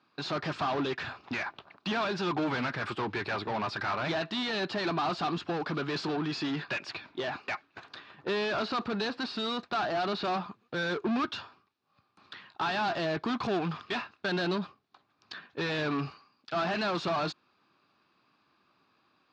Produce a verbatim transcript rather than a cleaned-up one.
så kan faglægge. Ja. De har jo altid været gode venner, kan jeg forstå, Pia Kjærsgaard og Naser Khader, ikke? Ja, de uh, taler meget samme sprog, kan man vist roligt sige. Dansk. Ja. Ja. Øh, og så på næste side, der er der så øh, Umut, ejer af Guldkroen, ja, blandt andet. Øh, og han er jo så også